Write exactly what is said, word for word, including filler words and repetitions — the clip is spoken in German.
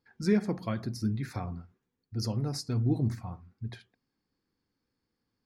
Sehr verbreitet sind die Farne, besonders der Wurmfarn mit